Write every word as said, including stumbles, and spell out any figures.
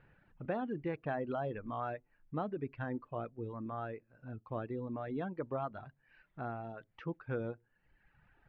About a decade later, my mother became quite ill, and my uh, quite ill, and my younger brother uh, took her